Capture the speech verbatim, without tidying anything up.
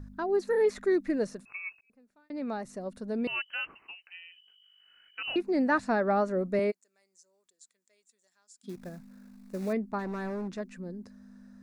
I was very scrupulous at confining myself to the mere. Even in that I rather obeyed the men's orders conveyed through the housekeeper than went by my own judgment.